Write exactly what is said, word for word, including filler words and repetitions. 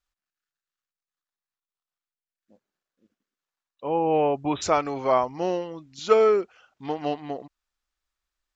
Oh, Bossa Nova, mon Dieu, mon, mon, mon-